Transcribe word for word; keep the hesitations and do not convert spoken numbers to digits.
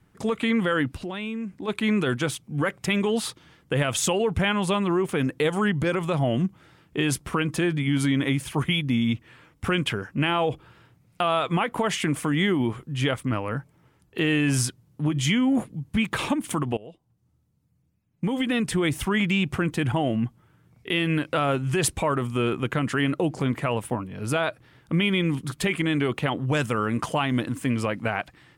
looking, very plain looking. They're just rectangles. They have solar panels on the roof, and every bit of the home is printed using a three D printer. Now, uh, my question for you, Jeff Miller, is would you be comfortable moving into a three D printed home in uh, this part of the, the country, in Oakland, California? Is that, meaning taking into account weather and climate and things like that,